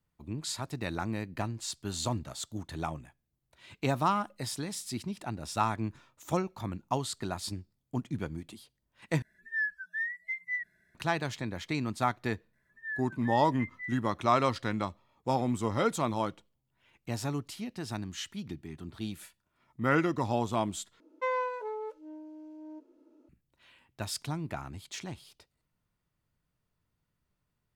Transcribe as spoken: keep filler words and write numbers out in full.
Morgens hatte der Lange ganz besonders gute Laune. Er war, es lässt sich nicht anders sagen, vollkommen ausgelassen und übermütig. Er hörte den Kleiderständer stehen und sagte: »Guten Morgen, lieber Kleiderständer. Warum so hölzern heut?« Er salutierte seinem Spiegelbild und rief: »Melde gehorsamst.« Das klang gar nicht schlecht.